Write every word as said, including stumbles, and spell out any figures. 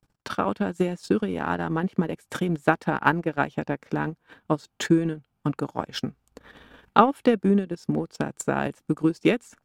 vertrauter, sehr surrealer, manchmal extrem satter, angereicherter Klang aus Tönen und Geräuschen. Auf der Bühne des Mozartsaals begrüßt jetzt